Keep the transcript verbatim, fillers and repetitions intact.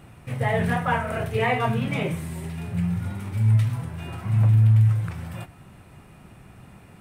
Dahil sa paratihay kaminis.